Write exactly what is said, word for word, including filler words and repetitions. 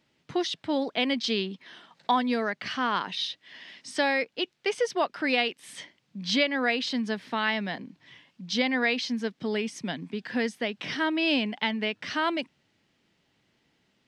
push-pull energy on your Akash. So it, this is what creates generations of firemen, generations of policemen, because they come in and they're karmic